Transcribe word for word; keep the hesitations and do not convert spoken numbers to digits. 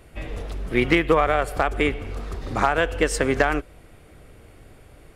विधि द्वारा स्थापित भारत के संविधान